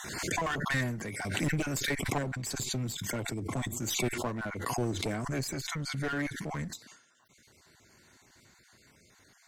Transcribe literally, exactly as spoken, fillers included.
They got into the State Department systems. In fact, to the point the State Department had to close down their systems at various points.